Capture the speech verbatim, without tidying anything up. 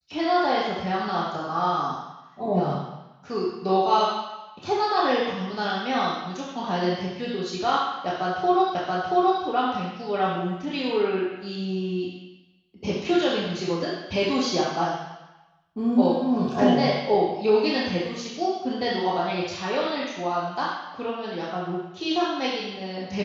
캐나다에서 대학 나왔잖아. 야, 어, 그, 너가 캐나다를 방문하려면 무조건 가야 되는 대표 도시가 약간 토론, 약간 토론토랑 밴쿠버랑 몬트리올이 대표적인 도시거든? 대도시 약간. 어, 음, 근데, 어, 어, 여기는 대도시고, 근데 너가 만약에 자연을 좋아한다? 그러면 약간 로키 산맥 있는